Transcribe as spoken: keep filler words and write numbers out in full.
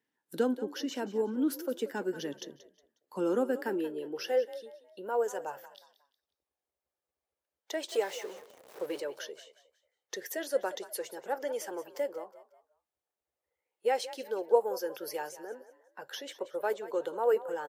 W domku Krzysia było mnóstwo ciekawych rzeczy. Kolorowe kamienie, muszelki i małe zabawki. Cześć, Jasiu, powiedział Krzyś. Czy chcesz zobaczyć coś naprawdę niesamowitego? Jaś kiwnął głową z entuzjazmem, a Krzyś poprowadził go do małej polany.